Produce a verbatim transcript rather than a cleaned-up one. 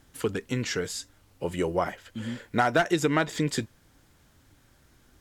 for the interests of your wife. Mm-hmm. Now, that is a mad thing to